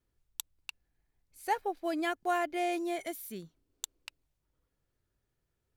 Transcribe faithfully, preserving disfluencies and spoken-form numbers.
Seƒoƒo nyakpɔ aɖee nye esi.